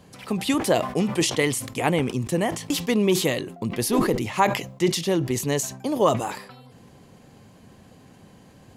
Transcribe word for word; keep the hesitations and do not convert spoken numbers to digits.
Computer und bestellst gerne im Internet? Ich bin Michael und besuche die H A G Digital Business in Rohrbach.